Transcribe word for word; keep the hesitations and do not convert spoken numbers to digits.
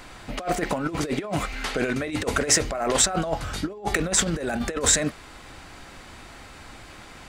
Parte con Luuk de Jong, pero el mérito crece para Lozano luego que no es un delantero centro